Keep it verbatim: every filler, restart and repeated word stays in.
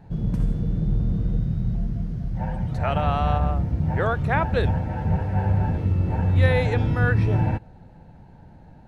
Ta-da! You're a captain! Yay, immersion!